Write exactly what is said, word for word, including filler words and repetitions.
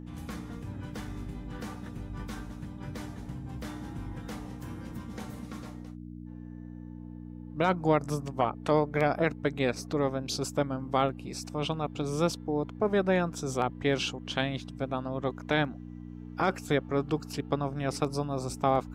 Blackguards dwa to gra R P G z turowym systemem walki stworzona przez zespół odpowiadający za pierwszą część wydaną rok temu. Akcja produkcji ponownie osadzona została w